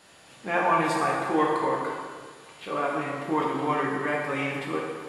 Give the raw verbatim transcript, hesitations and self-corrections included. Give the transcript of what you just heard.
That one is my pour cork, so that way I pour the water directly into it.